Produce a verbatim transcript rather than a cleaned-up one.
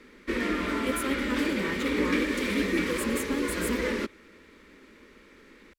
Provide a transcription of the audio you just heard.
It's like having a magic wand to keep your business funds separate.